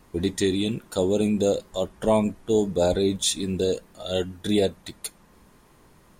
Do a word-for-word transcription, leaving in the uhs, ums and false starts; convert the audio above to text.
Mediterranean, covering the Otranto Barrage in the Adriatic.